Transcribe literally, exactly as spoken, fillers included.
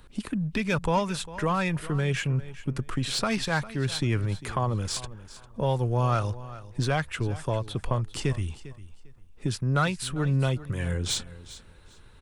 He could dig up all this dry information with the precise accuracy of an economist, all the while his actual thoughts upon Kitty. His nights were nightmares.